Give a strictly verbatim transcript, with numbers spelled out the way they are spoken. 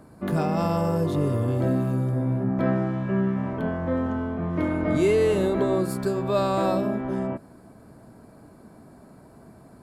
calle. Yeah, most of all